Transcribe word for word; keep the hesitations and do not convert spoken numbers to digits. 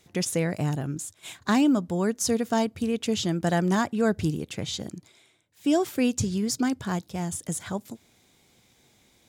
Doctor Sarah Adams. I am a board-certified pediatrician, but I'm not your pediatrician. Feel free to use my podcast as helpful